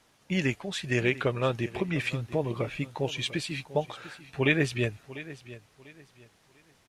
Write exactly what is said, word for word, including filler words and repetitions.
Il est considéré comme l'un des premiers films pornographiques conçus spécifiquement pour les lesbiennes.